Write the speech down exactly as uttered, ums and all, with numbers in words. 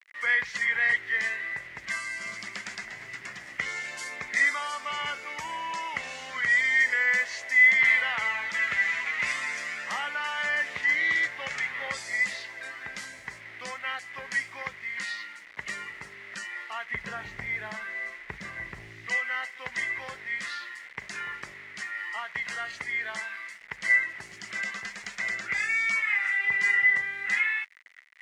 αντιδραστήρα, τον ατομικό της αντιδραστήρα.